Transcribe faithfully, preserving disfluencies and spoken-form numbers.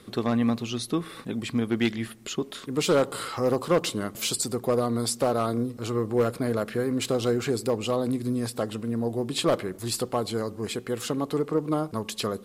Gotowanie maturzystów? Jakbyśmy wybiegli w przód? Myślę, jak rokrocznie. Wszyscy dokładamy starań, żeby było jak najlepiej. Myślę, że już jest dobrze, ale nigdy nie jest tak, żeby nie mogło być lepiej. W listopadzie odbyły się pierwsze matury próbne. Nauczyciele